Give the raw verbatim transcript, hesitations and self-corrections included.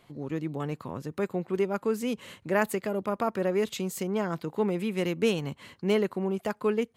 augurio di buone cose. Poi concludeva così: grazie caro papà per averci insegnato come vivere bene nelle comunità collettive